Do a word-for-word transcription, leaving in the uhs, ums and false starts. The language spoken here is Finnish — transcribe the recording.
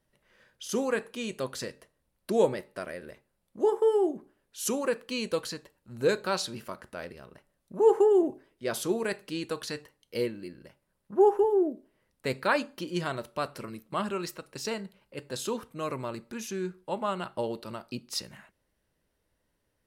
Suuret kiitokset Tuomettarelle. Wuhuu! Suuret kiitokset The Kasvifaktailijalle. Wuhuu! Ja suuret kiitokset Ellille. Wuhuu! Te kaikki ihanat patronit mahdollistatte sen, että Suht Normaali pysyy omana outona itsenään.